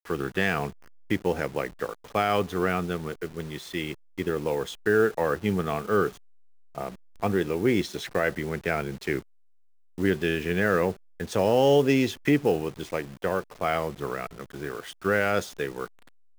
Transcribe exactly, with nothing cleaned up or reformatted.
further down, people have like dark clouds around them when you see either a lower spirit or a human on Earth. Um, Andre Luis described he went down into Rio de Janeiro and saw all these people with just like dark clouds around them because they were stressed, they were